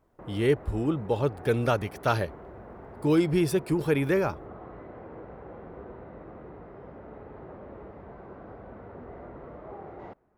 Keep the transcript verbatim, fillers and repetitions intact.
یہ پھول بہت گندا دکھتا ہے۔ کوئی بھی اسے کیوں خریدے گا؟